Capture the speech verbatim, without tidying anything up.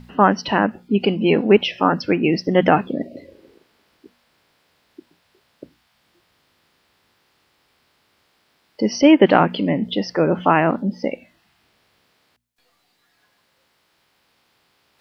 Fonts tab, you can view which fonts were used in a document. To save the document, just go to File and Save.